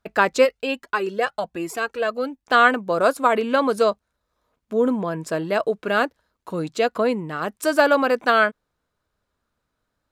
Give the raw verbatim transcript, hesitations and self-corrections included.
गिरायकाचेर एक आयिल्ल्या अपेसाक लागून ताण बरोच वाडिल्लो म्हजो, पूण मनसल्ल्या उपरांत खंयचे खंय नाच्च जालो मरे ताण.